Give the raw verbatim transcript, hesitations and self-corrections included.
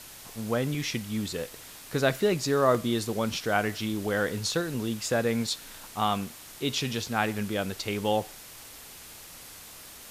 when you should use it. Because I feel like zero R B is the one strategy where in certain league settings, um, it should just not even be on the table.